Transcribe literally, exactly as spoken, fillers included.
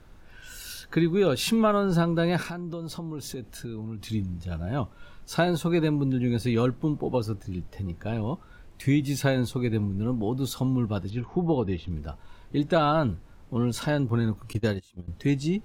그리고요, 십만 원 상당의 한돈 선물 세트 오늘 드리잖아요. 사연 소개된 분들 중에서 십 분 뽑아서 드릴 테니까요. 돼지 사연 소개된 분들은 모두 선물 받으실 후보가 되십니다. 일단 오늘 사연 보내놓고 기다리시면 돼지